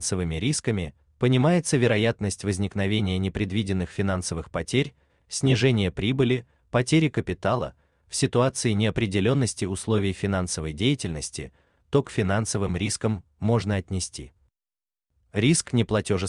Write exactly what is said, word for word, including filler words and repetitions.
финансовыми рисками понимается вероятность возникновения непредвиденных финансовых потерь, снижения прибыли, потери капитала в ситуации неопределенности условий финансовой деятельности, то к финансовым рискам можно отнести риск неплатежеспособности.